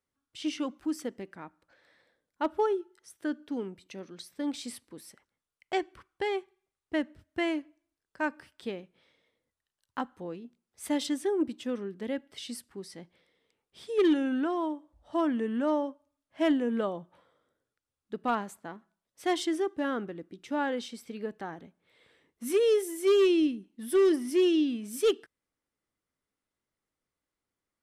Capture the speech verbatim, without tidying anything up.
și și-o puse pe cap. Apoi stătu în piciorul stâng și spuse: Ep-pe, pep-pe, cac-che. Apoi se așeză în piciorul drept și spuse: Hil-lo, hol-lo, hel-lo. După asta se așeză pe ambele picioare și strigă tare: Zi-zi, zu-zi, zic!